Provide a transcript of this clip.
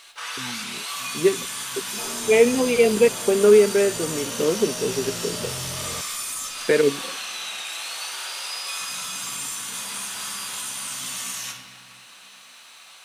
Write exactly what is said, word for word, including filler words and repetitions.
Yo- fue en noviembre, fue en noviembre del dos mil dos, entonces después de. Pero